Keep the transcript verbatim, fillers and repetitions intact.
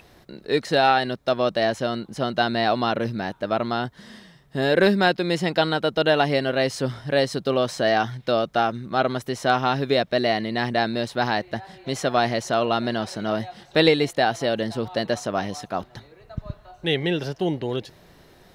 Yksi ja ainut tavoite ja se on, se on tämä meidän oma ryhmä, että varmaan ryhmäytymisen kannalta todella hieno reissu, reissu tulossa ja tuota, varmasti saadaan hyviä pelejä, niin nähdään myös vähän, että missä vaiheessa ollaan menossa noin pelillisten asioiden suhteen tässä vaiheessa kautta. Niin, miltä se tuntuu nyt